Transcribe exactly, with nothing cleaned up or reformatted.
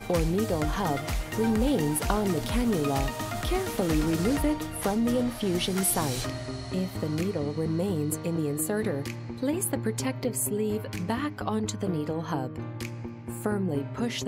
or hub remains on the cannula, carefully remove it from the infusion site. If the needle remains in the inserter, place the protective sleeve back onto the needle hub. Firmly push the